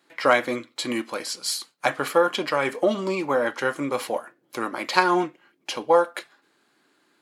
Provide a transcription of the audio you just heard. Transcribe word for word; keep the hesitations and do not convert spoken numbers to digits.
driving to new places. I prefer to drive only where I've driven before, through my town, to work.